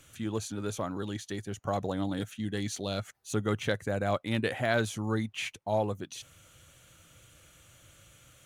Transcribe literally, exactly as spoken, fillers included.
If you listen to this on release date, there's probably only a few days left. So go check that out. And it has reached all of its